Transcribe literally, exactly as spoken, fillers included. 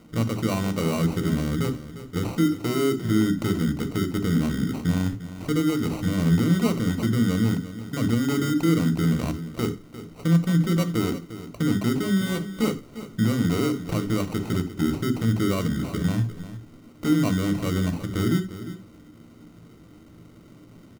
私はあなたが愛せるならよ、よし、こういうことにということになるんですが、それがですね、ユニバースの基準がね、まあ、言語流空欄というのがあって、その研究だと、この語順によって言語を対比合わせするっていう、そういう研究があるんですよね。今、申し上げました通り、